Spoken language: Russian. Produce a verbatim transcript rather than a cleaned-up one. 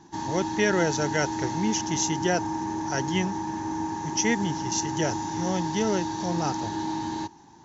Вот первая загадка. В мишке сидят один, учебники сидят, и он делает он атом.